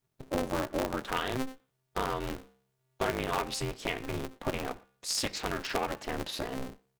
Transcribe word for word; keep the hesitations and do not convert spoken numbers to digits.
over over time. Um, but I mean, obviously, you can't be putting up six hundred shot attempts and